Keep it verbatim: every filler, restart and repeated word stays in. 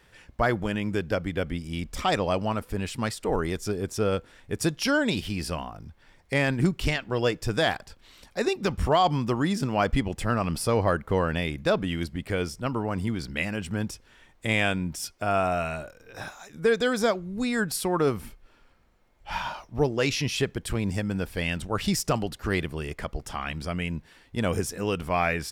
by winning the W W E title. I want to finish my story. It's a, it's a, it's a journey he's on, and who can't relate to that? I think the problem, the reason why people turn on him so hardcore in A E W is because, number one, he was management, and uh, there there was that weird sort of relationship between him and the fans where he stumbled creatively a couple times. I mean, you know, his ill-advised